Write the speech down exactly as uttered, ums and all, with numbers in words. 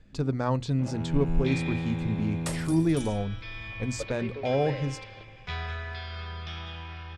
to the mountains and to a place where he can be truly alone and spend all his